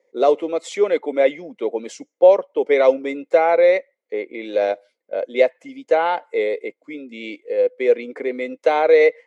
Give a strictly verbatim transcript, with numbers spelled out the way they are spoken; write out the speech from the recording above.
l'automazione come aiuto, come supporto per aumentare eh, il, eh, le attività eh, e quindi eh, per incrementare